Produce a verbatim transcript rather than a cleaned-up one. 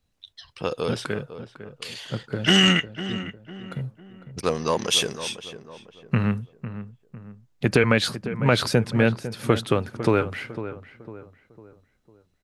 Pois. Ok, ok, ok, ok. Lembro-me de algumas cenas. Uhum, uhum, uhum. Então, mais, mais recentemente, tu foste onde que te lembres?